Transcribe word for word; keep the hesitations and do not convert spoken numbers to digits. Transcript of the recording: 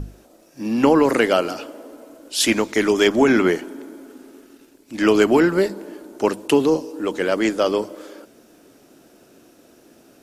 no lo regala, sino que lo devuelve. Lo devuelve por todo lo que le habéis dado